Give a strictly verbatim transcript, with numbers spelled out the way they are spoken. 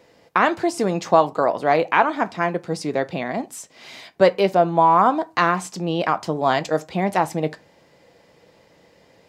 I'm pursuing twelve girls, right? I don't have time to pursue their parents. But if a mom asked me out to lunch, or if parents asked me to